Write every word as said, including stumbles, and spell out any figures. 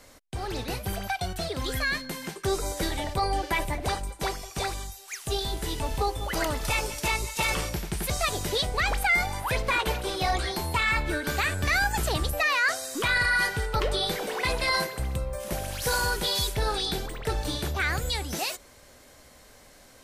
오늘은 스파게티 요리사. 국수를 뽑아서 뚝뚝뚝 찢고 볶고 짠짠짠. 스파게티 완성! 스파게티 요리사. 요리가 너무 재밌어요. 떡볶이, 만두, 고기 구이, 쿠키. 다음 요리는